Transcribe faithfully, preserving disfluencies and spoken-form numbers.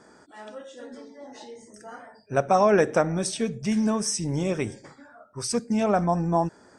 La parole est à Monsieur Dino Cinieri, pour soutenir l'amendement